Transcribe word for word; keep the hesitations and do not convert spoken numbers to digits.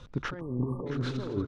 The train will go slowly.